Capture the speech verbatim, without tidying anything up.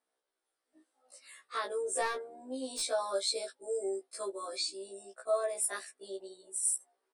هنوزم میشه عاشق بود تو باشی کار سختی نیست.